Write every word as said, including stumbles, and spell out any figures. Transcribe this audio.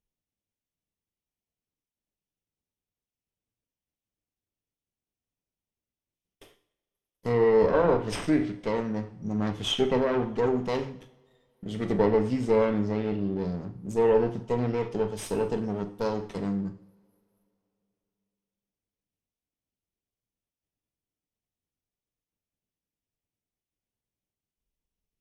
اه آه، في الصيف الكلام ده، انما في الشتاء بقى والجو تلج مش بتبقى لذيذة يعني زي ال زي الرياضات التانية اللي هي بتبقى في الصالات المغطاة والكلام ده.